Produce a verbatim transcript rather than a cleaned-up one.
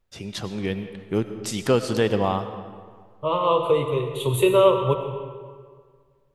请成员有几个之类的吗？啊，可以可以。首先呢，我